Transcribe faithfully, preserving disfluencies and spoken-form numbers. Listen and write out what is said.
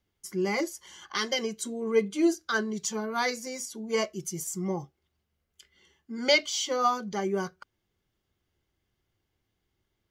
less, and then it will reduce and neutralizes where it is more. Make sure that you are